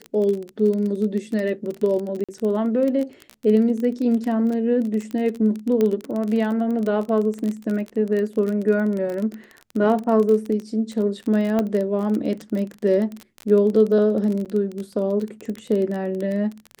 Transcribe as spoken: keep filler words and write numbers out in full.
olduğumuzu düşünerek mutlu olmalıyız falan. Böyle elimizdeki imkanları düşünerek mutlu olup ama bir yandan da daha fazlasını istemekte de sorun görmüyorum. Daha fazlası için çalışmaya devam etmekte, yolda da hani duygusal küçük şeylerle